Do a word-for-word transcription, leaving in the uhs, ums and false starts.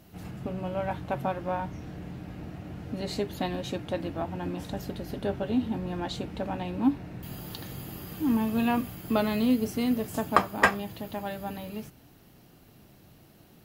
ফুলমূলো রাখতে পারবা যে শেপ চাই ওই শেপটা দিবা এখন আমি একটা ছোট ছোট করে আমি আমার শেপটা বানাইমো আমারগুলো বানানো হয়ে গেছে দেখতে পারবা আমি একটা একটা করে বানাইলে